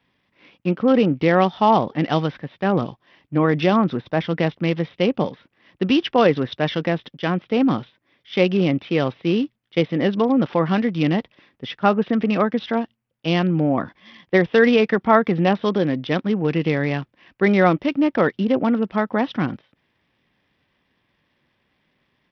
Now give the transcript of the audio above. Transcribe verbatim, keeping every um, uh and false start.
including Daryl Hall and Elvis Costello, Norah Jones with special guest Mavis Staples, the Beach Boys with special guest John Stamos, Shaggy and T L C, Jason Isbell and the four hundred Unit, the Chicago Symphony Orchestra, and more. Their thirty-acre park is nestled in a gently wooded area. Bring your own picnic or eat at one of the park restaurants.